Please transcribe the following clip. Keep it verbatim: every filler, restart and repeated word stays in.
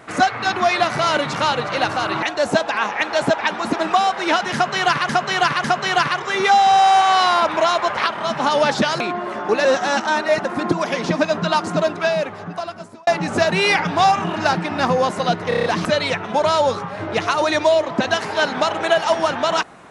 سدد والى خارج خارج الى خارج. عنده سبعه عنده سبعه الموسم الماضي. هذه خطيره خطيره خطيره عرضيه مرابط حرضها وشال. ولا انيد فتوحي. شوف الانطلاق سترندبيرغ. انطلق السويدي سريع مر لكنه وصلت الى سريع. مراوغ يحاول يمر تدخل مر من الاول مر